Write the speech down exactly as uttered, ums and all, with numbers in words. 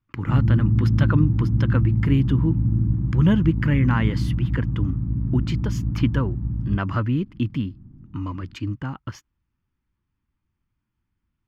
पुरातनं पुस्तकं पुस्तकविक्रेतुः पुनर्विक्रयणाय स्वीकर्तुम् उचितस्थितौ न भवेत् इति मम चिन्ता अस्ति।